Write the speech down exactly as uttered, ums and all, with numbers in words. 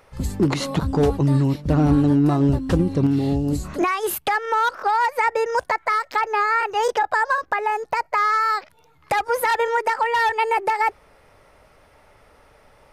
Gusto ko umnutang ng mga kanta mo. Na-scam mo ko, sabi mo tataka na, dahil ka pa mang palang tatak. Tapos sabi mo dako lang na nadagat